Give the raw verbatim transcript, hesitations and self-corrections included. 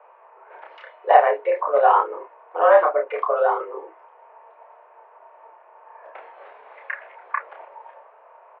Lei fa il piccolo danno, ma non lei fa quel piccolo danno.